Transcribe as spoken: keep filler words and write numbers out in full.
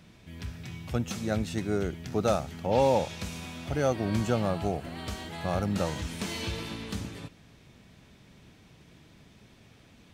건축 양식을 보다 더 화려하고 웅장하고 더 아름다운